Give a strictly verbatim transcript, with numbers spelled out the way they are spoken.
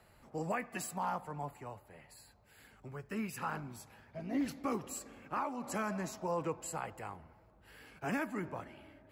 will wipe the smile from off your face. And with these hands and these boots, I will turn this world upside down. And everybody